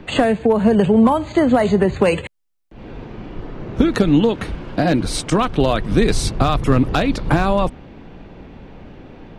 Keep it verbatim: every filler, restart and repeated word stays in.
show for her Little Monsters later this week. Who can look and strut like this after an eight-hour